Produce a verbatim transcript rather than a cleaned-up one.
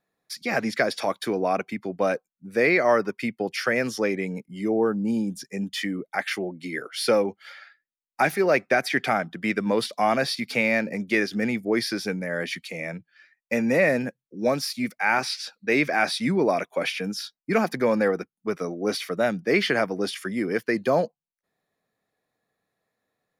yeah, these guys talk to a lot of people, but they are the people translating your needs into actual gear. So I feel like that's your time to be the most honest you can and get as many voices in there as you can. And then once you've asked, they've asked you a lot of questions, you don't have to go in there with a, with a list for them. They should have a list for you. If they don't